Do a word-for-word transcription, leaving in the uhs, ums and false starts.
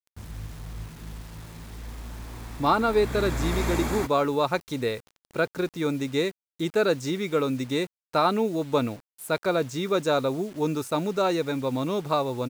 ಮಾನವೇತರ ಜೀವಿಗಳಿಗೂ ಬಾಳುವ ಹಕ್ಕಿದೆ. ಪ್ರಕೃತಿಯೊಂದಿಗೆ, ಇತರ ಜೀವಿಗಳೊಂದಿಗೆ ತಾನೂ ಒಬ್ಬನು, ಸಕಲ ಜೀವಜಾಲವೂ ಒಂದು ಸಮುದಾಯವೆಂಬ ಮನೋಭಾವವನ್ನು